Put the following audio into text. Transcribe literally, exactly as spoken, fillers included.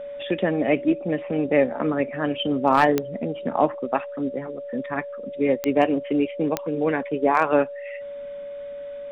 erschütternden Ergebnissen der amerikanischen Wahl endlich nur aufgewacht sind. Sie haben uns den Tag und wir, sie werden uns die nächsten Wochen, Monate, Jahre